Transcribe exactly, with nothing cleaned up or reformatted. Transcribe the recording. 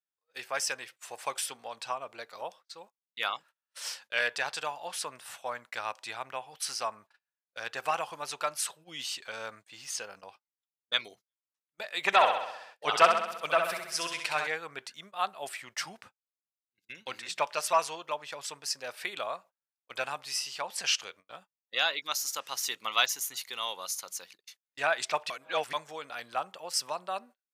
ich weiß ja nicht, verfolgst du Montana Black auch so? Ja. Äh, der hatte doch auch so einen Freund gehabt, die haben doch auch zusammen. Äh, der war doch immer so ganz ruhig. Ähm, wie hieß der denn noch? Memo. Me- genau. Und dann, und dann fing so die Karriere mit ihm an auf YouTube. Mhm. Und ich glaube, das war so, glaube ich, auch so ein bisschen der Fehler. Und dann haben die sich auch zerstritten, ne? Ja, irgendwas ist da passiert. Man weiß jetzt nicht genau, was tatsächlich. Ja, ich glaube, die irgendwo in ein Land auswandern.